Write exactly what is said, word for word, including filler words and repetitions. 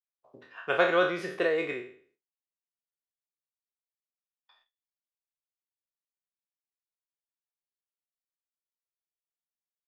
أنا فاكر الواد يوسف طلع يجري.